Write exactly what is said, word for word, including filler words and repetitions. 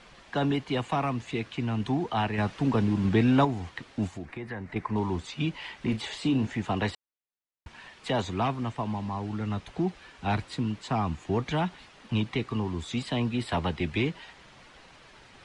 ka mety afara amin'ny fiankinan-doha ary ahatonga ny olombelona ho voaketra ny teknôlôjia ny tsy fisian'ny fifandraisana. Tsy azo lavina fa mamaha olana tokoa ary tsy mitsaha mivoatra ny teknôlôjia saingy zava-dehibe